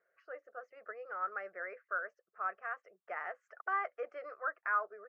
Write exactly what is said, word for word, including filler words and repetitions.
actually supposed to be bringing on my very first podcast guest, but it didn't work out. We were